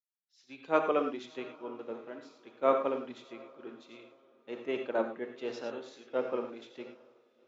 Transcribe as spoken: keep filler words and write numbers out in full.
Srikakulam district ఉంది కదా friends, Srikakulam district గురించి అయితే ఇక్కడ అప్డేట్ చేశారు. శ్రీకాకుళం డిస్ట్రిక్ట్